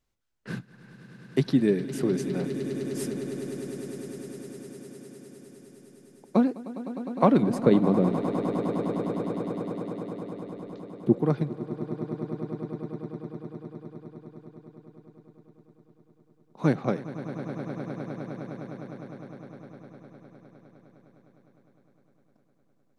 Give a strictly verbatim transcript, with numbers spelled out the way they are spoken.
駅で、そうですね。すあれあるんですか、今だに。どこら辺。はいはい。